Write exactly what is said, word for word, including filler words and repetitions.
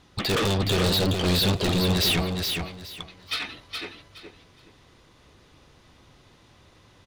Hors de la zone provisoire d'élimination.